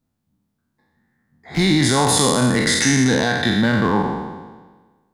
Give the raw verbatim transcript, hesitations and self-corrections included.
He is also an extremely active member of